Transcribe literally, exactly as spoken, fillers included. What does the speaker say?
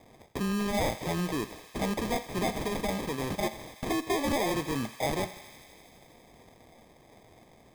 국민의 연구, 정치적 불확실성 속에서 실패를 오르은 어렵